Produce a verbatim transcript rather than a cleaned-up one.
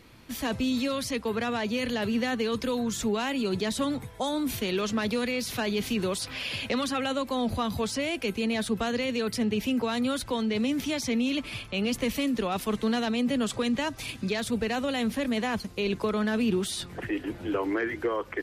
Zapillo se cobraba ayer la vida de otro usuario. Ya son once los mayores fallecidos. Hemos hablado con Juan José, que tiene a su padre de ochenta y cinco años con demencia senil en este centro. Afortunadamente, nos cuenta, ya ha superado la enfermedad, el coronavirus. Sí, los médicos que